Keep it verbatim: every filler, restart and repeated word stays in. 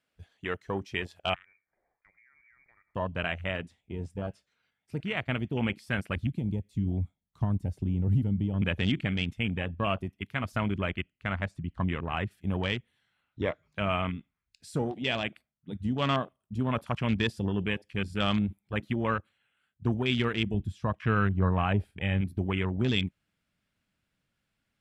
your coaches. Uh, thought that I had is that it's like, yeah, kind of it all makes sense. Like you can get to contest lean or even beyond that and you can maintain that, but it, it kind of sounded like it kind of has to become your life in a way. Yeah. Um, so yeah, like, like, do you want to, do you want to touch on this a little bit? Cause, um, like your, the way you're able to structure your life and the way you're willing